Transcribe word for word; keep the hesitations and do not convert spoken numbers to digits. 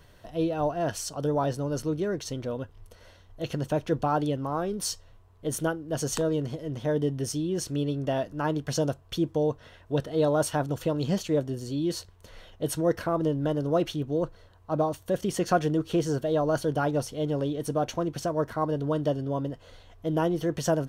A L S, otherwise known as Lou Gehrig syndrome. It can affect your body and mind. It's not necessarily an inherited disease, meaning that ninety percent of people with A L S have no family history of the disease. It's more common in men and white people. About five thousand six hundred new cases of A L S are diagnosed annually. It's about twenty percent more common in men than in women, and ninety-three percent of